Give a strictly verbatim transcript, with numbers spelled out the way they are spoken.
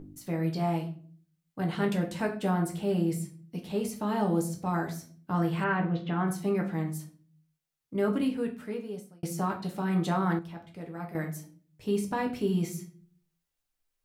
this very day. When Hunter took John's case, the case file was sparse. All he had was John's fingerprints. Nobody who had previously sought to find John kept good records. Piece by piece,